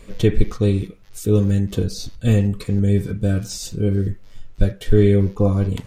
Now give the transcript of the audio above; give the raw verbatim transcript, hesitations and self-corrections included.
typically filamentous and can move about through bacterial gliding.